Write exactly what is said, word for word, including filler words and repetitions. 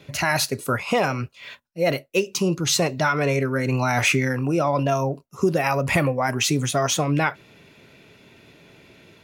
fantastic for him. He had an eighteen percent dominator rating last year, and we all know who the Alabama wide receivers are, so I'm not